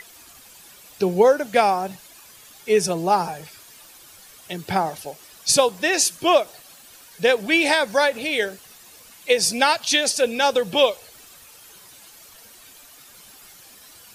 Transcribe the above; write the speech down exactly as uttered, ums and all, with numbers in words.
The Word of God is alive and powerful. So this book that we have right here is not just another book.